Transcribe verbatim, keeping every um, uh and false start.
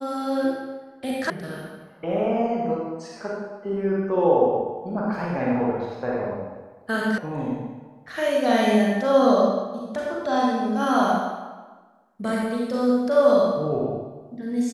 え、かだ。えー、どっちかっていうと、今海外の方が聞きたいかも。あ、かうん。海外だと行ったことあるのが、バリ島とおお。インドネシ